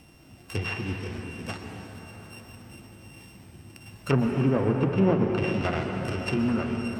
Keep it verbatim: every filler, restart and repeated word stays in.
되드리겠습니다. 그러면 우리가 어떻게 해야 될 것인가 질문을